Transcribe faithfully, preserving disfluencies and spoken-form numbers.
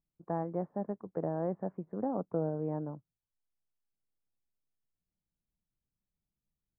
tal? ¿Ya estás recuperada de esa fisura o todavía no?